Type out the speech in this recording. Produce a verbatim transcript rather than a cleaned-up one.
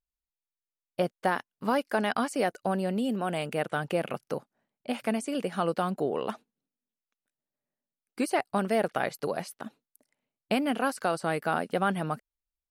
Että vaikka ne asiat on jo niin moneen kertaan kerrottu, ehkä ne silti halutaan kuulla. Kyse on vertaistuesta. Ennen raskausaikaa ja vanhemmaksi